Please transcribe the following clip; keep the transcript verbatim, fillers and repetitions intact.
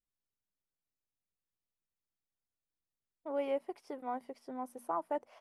Oui, effectivement, effectivement, c'est ça en fait.